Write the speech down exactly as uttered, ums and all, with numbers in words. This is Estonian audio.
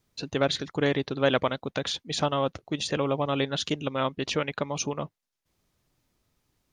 ja värskelt kureeritud väljapanekuteks, mis annavad kunstielule vanalinnas kindlama ja ambitsioonikama suuna.